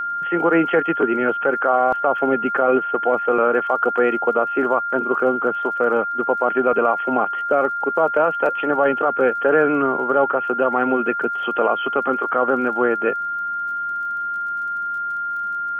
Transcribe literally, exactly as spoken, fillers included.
Singure incertitudini. Eu sper ca staful medical să poată să-l refacă pe Erico da Silva, pentru că încă suferă după partida de la fumat. Dar cu toate astea, cine va intra pe teren, vreau ca să dea mai mult decât o sută la sută, pentru că avem nevoie de